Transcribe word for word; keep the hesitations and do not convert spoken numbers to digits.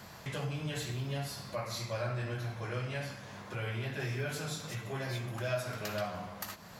Estos niños y niñas participarán de nuestras colonias provenientes de diversas escuelas vinculadas al programa.